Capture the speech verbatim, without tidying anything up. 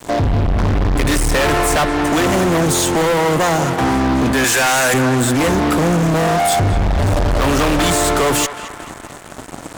Gdy serca płyną słowa, uderzają z wielką mocą, krążą blisko w